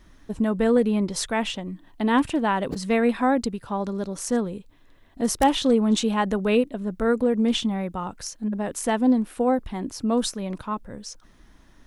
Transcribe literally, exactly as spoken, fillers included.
with nobility and discretion, and after that it was very hard to be called a little silly, especially when she had the weight of the burglared missionary box and about seven and fourpence, mostly in coppers.